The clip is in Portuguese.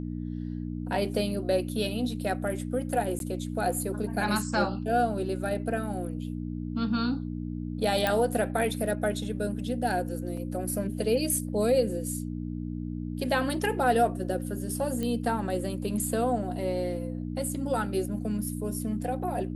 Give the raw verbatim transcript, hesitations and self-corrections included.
Aí tem o back-end, que é a parte por trás, que é tipo, ah, se eu clicar nesse botão, ele vai para onde? Uhum. E aí a outra parte, que era a parte de banco de dados, né? Então são três coisas que dá muito trabalho, óbvio, dá para fazer sozinho e tal, mas a intenção é, é simular mesmo como se fosse um trabalho.